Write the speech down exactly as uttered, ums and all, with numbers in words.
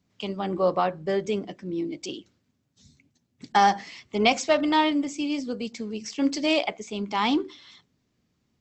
can one go about building a community? Uh, the next webinar in the series will be two weeks from today at the same time.